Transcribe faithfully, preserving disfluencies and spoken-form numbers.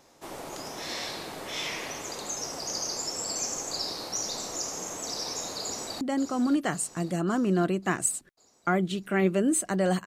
Dan komunitas agama minoritas. R G Cravens adalah